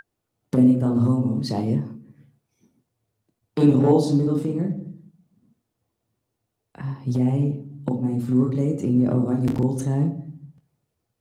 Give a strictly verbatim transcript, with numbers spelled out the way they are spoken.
Ben ik dan homo, zei je? Een roze middelvinger? Uh, jij op mijn vloerkleed in je oranje kooltrui?